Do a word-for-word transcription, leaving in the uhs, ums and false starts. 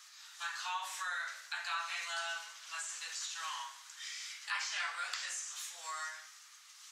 My call for agape love must have been strong. Actually, I wrote this before